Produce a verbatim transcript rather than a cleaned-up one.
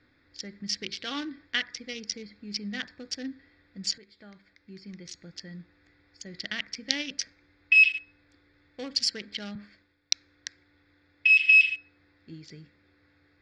So it can be switched on, activated using that button, and switched off using this button. So to activate or to switch off, easy.